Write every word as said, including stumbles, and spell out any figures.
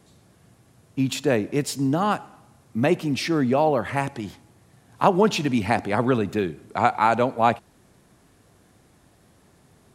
each day. It's not making sure y'all are happy. I want you to be happy. I really do. I, I don't like